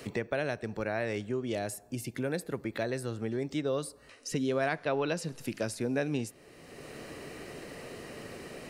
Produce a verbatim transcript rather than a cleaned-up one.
El Comité para la temporada de lluvias y ciclones tropicales dos mil veintidós se llevará a cabo la certificación de administración